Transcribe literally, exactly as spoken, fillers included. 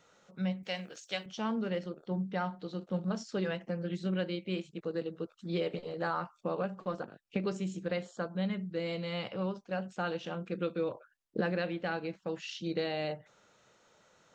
mettendo, schiacciandole sotto un piatto, sotto un vassoio, mettendoci sopra dei pesi, tipo delle bottiglie piene d'acqua, qualcosa che così si pressa bene bene. E oltre al sale c'è anche proprio la gravità che fa uscire